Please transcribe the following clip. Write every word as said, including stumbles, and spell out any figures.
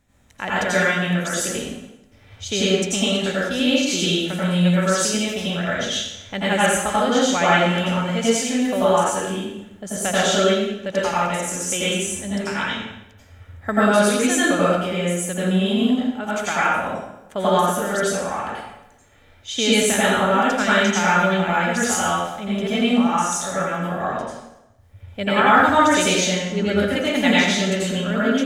at Durham University. She obtained her P H D from the University of Cambridge and has published widely on the history of philosophy, especially the topics of space and time. Her most recent book is The Meaning of Travel, Philosopher's Abroad. She has spent a lot of time traveling by herself and getting lost around the world. In our conversation, we look at the connection between early